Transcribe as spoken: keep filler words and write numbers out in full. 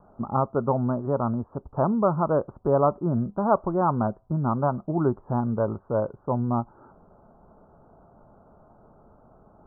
att de redan i september hade spelat in det här programmet innan den olyckshändelse som